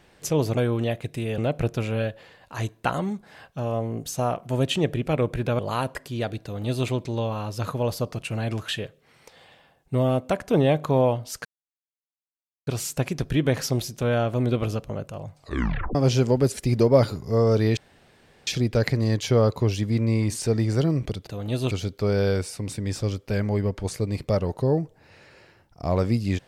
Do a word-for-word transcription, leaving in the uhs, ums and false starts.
celozhrajú nejaké tie, ne, pretože aj tam um, sa vo väčšine prípadov pridávajú látky, aby to nezožltlo a zachovalo sa to čo najdlhšie. No a takto nejako skrz takýto príbeh som si to ja veľmi dobre zapamätal. Ale že vôbec v tých dobách uh, riešili také niečo ako živiny z celých zrn? Pretože to, nezož... to je, som si myslel, že témou iba posledných pár rokov. Ale vidíš,